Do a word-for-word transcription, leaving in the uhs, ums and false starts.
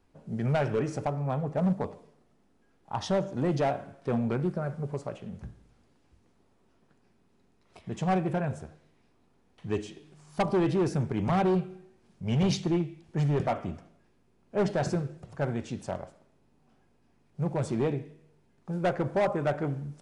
mi-aș dori să fac mai multe, dar nu pot. Așa, legea te-a îngrădit că nu poți face nimic. Deci o mare diferență. Deci, factorii de decizie sunt primarii, miniștrii, președinții de partid. Ăștia sunt care decid țara asta. Nu consideri? Dacă poate, dacă